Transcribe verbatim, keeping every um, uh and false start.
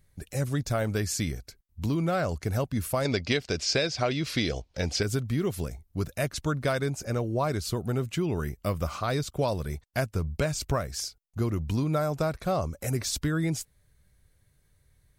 every time they see it. Blue Nile can help you find the gift that says how you feel and says it beautifully, with expert guidance and a wide assortment of jewelry of the highest quality at the best price. Go to Blue Nile dot com and experience